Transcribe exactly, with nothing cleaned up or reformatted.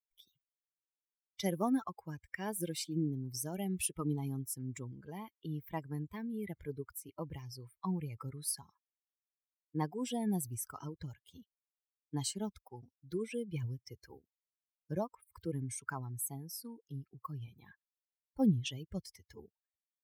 Czerwona okładka z roślinnym wzorem przypominającym dżunglę i fragmentami reprodukcji obrazów Henri'ego Rousseau. Na górze nazwisko autorki. Na środku duży biały tytuł. Rok, w którym szukałam sensu i ukojenia. Poniżej podtytuł.